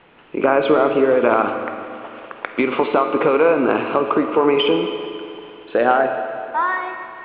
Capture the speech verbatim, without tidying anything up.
Hey guys, we're out here at uh, beautifuful South Dakota in the Hell Creek Formation. Say hi.